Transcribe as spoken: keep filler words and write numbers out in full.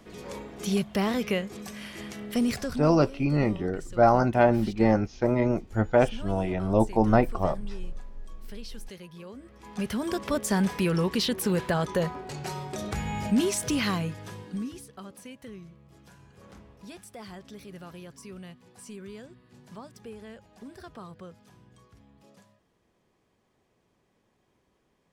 Die Berge. Wenn ich doch Still a teenager, Valentine began singing professionally in local nightclubs. Frisch aus der Region, mit hundert Prozent biologischen Zutaten. Mies Zuhause, Mies A C drei. Jetzt erhältlich in den Variationen Cereal, Waldbeere und Rhabarber.